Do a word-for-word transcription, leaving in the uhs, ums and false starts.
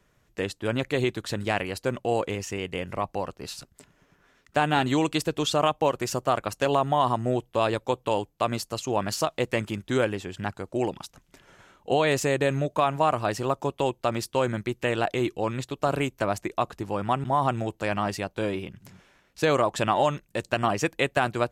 yhteistyön ja kehityksen järjestön O E C D:n raportissa. Tänään julkistetussa raportissa tarkastellaan maahanmuuttoa ja kotouttamista Suomessa etenkin työllisyysnäkökulmasta. O E C D:n mukaan varhaisilla kotouttamistoimenpiteillä ei onnistuta riittävästi aktivoimaan maahanmuuttajanaisia töihin. Seurauksena on, että naiset etääntyvät